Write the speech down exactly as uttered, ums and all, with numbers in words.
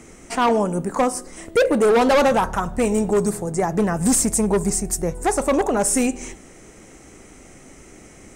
One because people they wonder what that campaigning go do for there. I've been a visiting go visit there. First of all, I'm not gonna see